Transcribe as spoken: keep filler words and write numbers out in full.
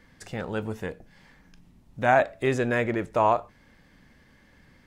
Can't live with it. That is a negative thought.